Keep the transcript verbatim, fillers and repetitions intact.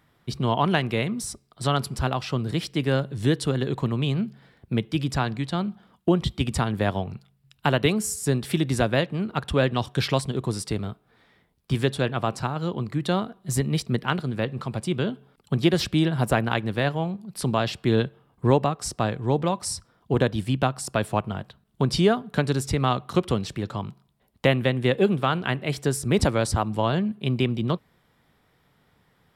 Nicht nur Online-Games, sondern zum Teil auch schon richtige virtuelle Ökonomien mit digitalen Gütern und digitalen Währungen. Allerdings sind viele dieser Welten aktuell noch geschlossene Ökosysteme. Die virtuellen Avatare und Güter sind nicht mit anderen Welten kompatibel und jedes Spiel hat seine eigene Währung, zum Beispiel Robux bei Roblox oder die V-Bucks bei Fortnite. Und hier könnte das Thema Krypto ins Spiel kommen. Denn wenn wir irgendwann ein echtes Metaverse haben wollen, in dem die Nutzer